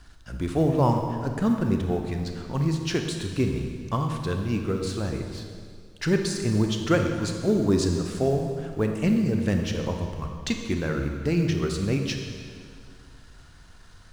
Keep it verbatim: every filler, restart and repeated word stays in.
and before long accompanied Hawkins on his trips to Guinea after Negro slaves. Trips in which Drake was always in the fore when any adventure of a particularly dangerous nature